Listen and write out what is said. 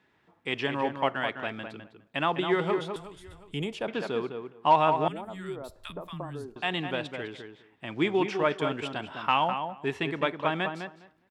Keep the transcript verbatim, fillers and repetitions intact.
a general, a general partner, partner at Clementum, and I'll be, and I'll your, be host. your host. In each episode, episode I'll have I'll one of Europe's top founders and investors, and we will try to understand how they think about climate